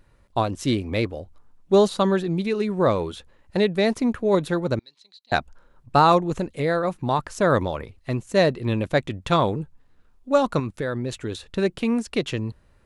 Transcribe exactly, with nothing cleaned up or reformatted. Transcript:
On seeing Mabel, Will Sommers immediately rose, and advancing towards her with a mincing step, bowed with an air of mock ceremony, and said in an affected tone, "Welcome, fair mistress, to the king's kitchen."